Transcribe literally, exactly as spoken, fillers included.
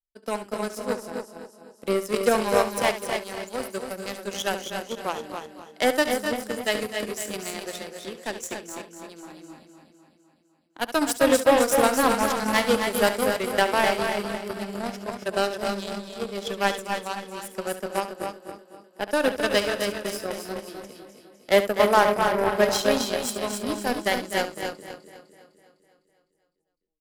тонкого звука, произведенного втягиванием воздуха между сжатыми губами. Этот звук издают парусиные вожаки как сигнал к вниманию. О том, что любого слона можно навеки задобрить, давая ему понемножку в продолжение недели жевательного английского табака, который продается в прессованном виде. Этого ладного угощения слон никогда не забудет.